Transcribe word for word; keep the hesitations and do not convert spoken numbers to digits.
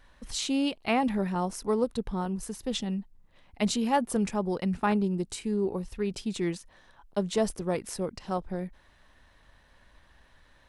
She and her house were looked upon with suspicion, and she had some trouble in finding the two or three teachers of just the right sort to help her.